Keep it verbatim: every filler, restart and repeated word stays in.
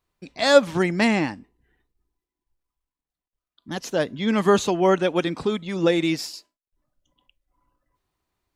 every man. That's the universal word that would include you ladies.